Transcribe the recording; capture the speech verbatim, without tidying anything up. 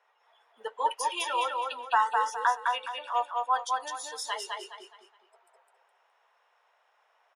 The books he wrote in Paris are critical of Portuguese society.